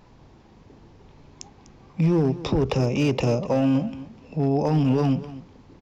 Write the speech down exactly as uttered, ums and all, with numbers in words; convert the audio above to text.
You put it on wrong.